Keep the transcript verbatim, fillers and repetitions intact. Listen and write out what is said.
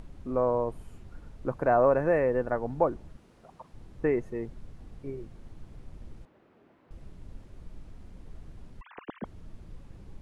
los, los creadores de, de Dragon Ball. Sí, sí. Y